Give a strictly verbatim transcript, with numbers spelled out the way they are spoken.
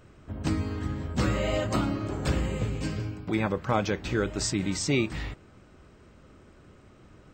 We have a project here at the C D C